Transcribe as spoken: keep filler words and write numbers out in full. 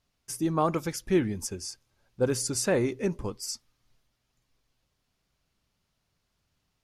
is the amount of experiences, that is to say inputs.